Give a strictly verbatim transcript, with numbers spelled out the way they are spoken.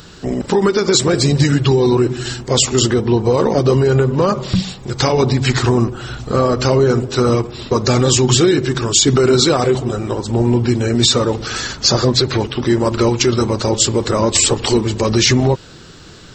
უფრო მეტად ეს მაინც ინდივიდუალური პასუხისმგებლობაა, რომ ადამიანებმა თავად იფიქრონ თავიანთ დანაზოგზე, იფიქრონ სიბერეზე, არ იყვნენ რაღაც მომნოდინე იმისა, რომ სახელმწიფო თუ კი მათ გაუჭირდებათ აუცილებლად რაღაც უსაფრთხოების ბადეში მოვა.